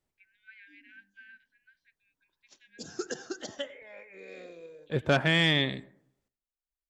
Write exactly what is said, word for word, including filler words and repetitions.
Estás en,